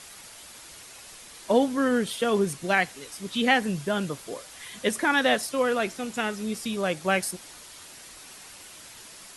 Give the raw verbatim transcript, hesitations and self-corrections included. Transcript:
overshow his blackness, which he hasn't done before. It's kind of that story, like sometimes when you see like black